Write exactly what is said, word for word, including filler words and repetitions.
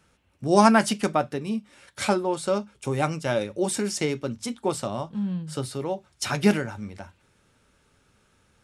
뭐 하나 지켜봤더니 칼로서 조향자의 옷을 세 번 찢고서 음. 스스로 자결을 합니다.